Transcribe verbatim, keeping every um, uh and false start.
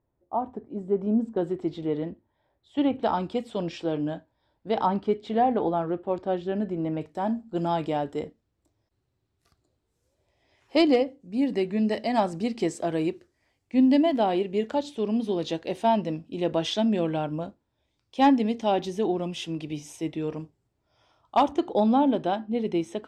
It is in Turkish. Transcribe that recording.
Artık izlediğimiz gazetecilerin sürekli anket sonuçlarını ve anketçilerle olan röportajlarını dinlemekten gına geldi. Hele bir de günde en az bir kez arayıp gündeme dair birkaç sorumuz olacak efendim ile başlamıyorlar mı? Kendimi tacize uğramışım gibi hissediyorum. Artık onlarla da neredeyse